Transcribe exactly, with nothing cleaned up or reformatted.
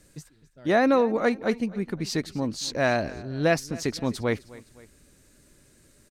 Yeah, no, I, I think we could be six months, uh, less than six months away